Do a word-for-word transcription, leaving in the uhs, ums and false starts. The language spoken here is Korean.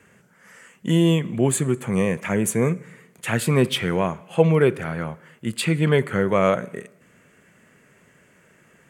이 모습을 통해 다윗은 자신의 죄와 허물에 대하여 이 책임의 결과